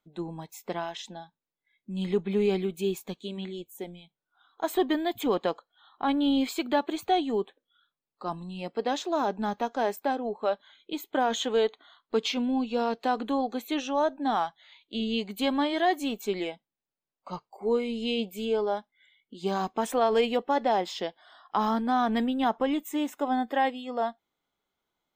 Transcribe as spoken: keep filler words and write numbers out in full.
Думать страшно. Не люблю я людей с такими лицами. Особенно теток. Они всегда пристают. Ко мне подошла одна такая старуха и спрашивает, почему я так долго сижу одна и где мои родители. Какое ей дело? Я послала ее подальше, а она на меня полицейского натравила.